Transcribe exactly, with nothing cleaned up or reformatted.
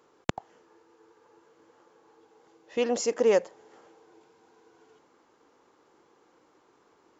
фильм секрет